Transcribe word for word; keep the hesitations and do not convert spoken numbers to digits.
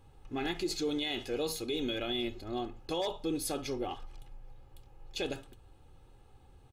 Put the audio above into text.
Ma neanche scrivo niente, però sto game è veramente no, top, non sa giocare. Cioè da...